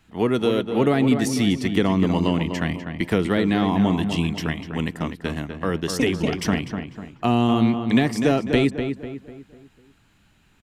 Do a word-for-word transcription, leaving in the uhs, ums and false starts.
What are the what do I need to see to get on the Maloney train? Because right now I'm on the Gene train when it comes to him, or the Stabler train. Um, next up, base.